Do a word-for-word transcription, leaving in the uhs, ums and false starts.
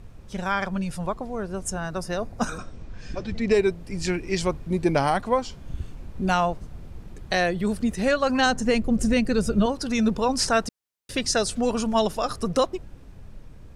Je rare manier van wakker worden, dat, uh, dat helpt. Had u het idee dat het iets is wat niet in de haak was? Nou, uh, je hoeft niet heel lang na te denken om te denken dat een auto die in de brand staat, die fik staat 's morgens om half acht, dat dat niet...